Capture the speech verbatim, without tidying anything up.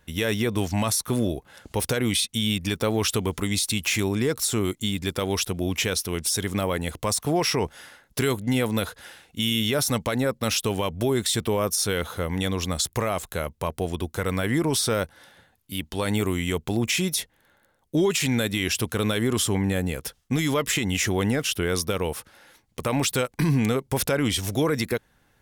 Я еду в Москву, повторюсь, и для того, чтобы провести чилл-лекцию, и для того, чтобы участвовать в соревнованиях по сквошу трехдневных. И ясно, понятно, что в обоих ситуациях мне нужна справка по поводу коронавируса, и планирую ее получить. Очень надеюсь, что коронавируса у меня нет. Ну и вообще ничего нет, что я здоров. Потому что, повторюсь, в городе как...